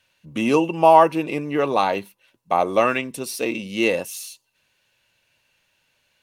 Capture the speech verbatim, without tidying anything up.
Build margin in your life by learning to say yes